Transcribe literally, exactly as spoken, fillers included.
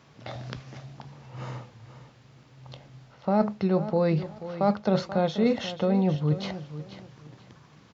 факт любой факт расскажи что нибудь